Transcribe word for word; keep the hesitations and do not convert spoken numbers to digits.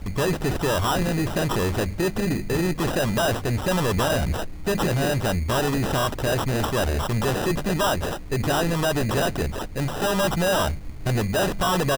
Place the score high in essentials at fifty to eighty percent less than similar brands. Dip your hands on buttery soft cashmere sweaters from just sixty bucks, Italian leather jackets, and so much more. And the best part about